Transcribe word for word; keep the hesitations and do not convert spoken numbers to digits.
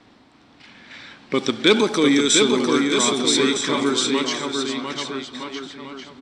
But the biblical use of the word prophecy covers much, covers much, much, much, much.